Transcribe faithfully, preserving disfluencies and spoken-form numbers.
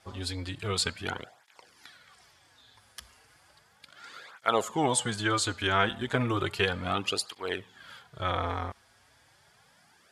using the Earth A P I. And of course, with the Earth A P I, you can load a K M L just the way uh,